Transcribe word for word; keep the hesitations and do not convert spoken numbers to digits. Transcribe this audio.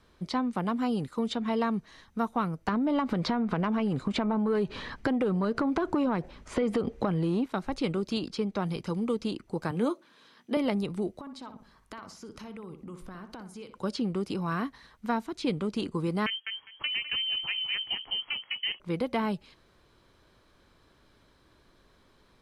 phần trăm vào năm hai nghìn không trăm hai mươi lăm và khoảng tám mươi lăm phần trăm vào năm hai nghìn không trăm ba mươi, cần đổi mới công tác quy hoạch, xây dựng, quản lý và phát triển đô thị trên toàn hệ thống đô thị của cả nước. Đây là nhiệm vụ quan trọng, tạo sự thay đổi đột phá toàn diện quá trình đô thị hóa và phát triển đô thị của Việt Nam. Về đất đai,